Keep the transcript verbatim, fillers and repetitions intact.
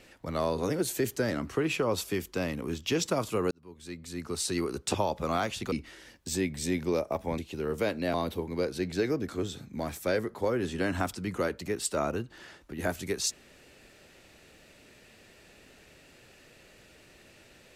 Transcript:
when I was, I think it was fifteen. I'm pretty sure I was fifteen. It was just after I read the book Zig Ziglar, See You at the Top, and I actually got Zig Ziglar up on a particular event. Now I'm talking about Zig Ziglar because my favourite quote is, you don't have to be great to get started, but you have to get started.